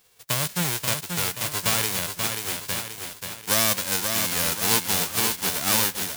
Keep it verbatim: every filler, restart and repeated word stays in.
sponsoring this episode and providing us with Rob as the, uh, the local host with allergies.